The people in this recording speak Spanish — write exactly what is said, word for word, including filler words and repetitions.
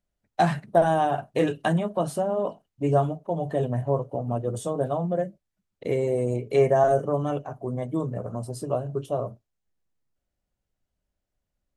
Hasta el año pasado, digamos como que el mejor, con mayor sobrenombre, eh, era Ronald Acuña junior No sé si lo has escuchado.